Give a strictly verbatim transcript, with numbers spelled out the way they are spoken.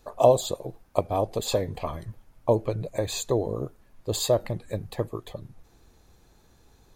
Also, about the same time, opened a store, the second in Tiverton.